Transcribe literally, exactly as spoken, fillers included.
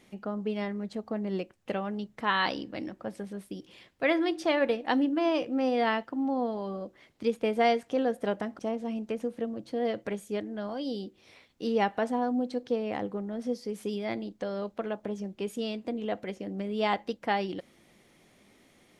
combinar mucho con electrónica y bueno, cosas así. Pero es muy chévere. A mí me, me da como tristeza es que los tratan, ya esa gente sufre mucho de depresión, ¿no? Y, y ha pasado mucho que algunos se suicidan y todo por la presión que sienten y la presión mediática y